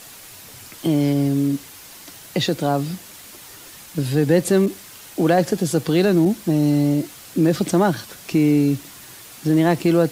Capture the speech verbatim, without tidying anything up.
אשת רב, ובעצם אולי קצת תספרי לנו מאיפה צמחת, כי זה נראה כאילו את